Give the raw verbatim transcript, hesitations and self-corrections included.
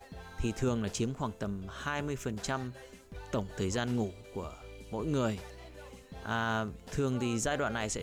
thì thường là chiếm khoảng tầm hai mươi phần trăm tổng thời gian ngủ của mỗi người. À, thường thì giai đoạn này sẽ